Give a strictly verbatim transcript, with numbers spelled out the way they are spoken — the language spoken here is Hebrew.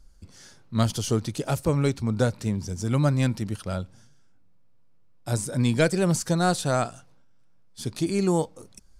מה שאתה שואל אותי, כי אף פעם לא התמודדתי עם זה, זה לא מעניין אותי בכלל. אז אני הגעתי למסקנה שה... שכאילו